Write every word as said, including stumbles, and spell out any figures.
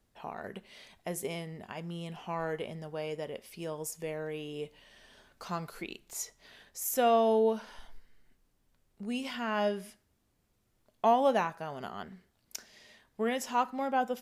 hard, as in, I mean hard in the way that it feels very concrete. So we have all of that going on. We're going to talk more about the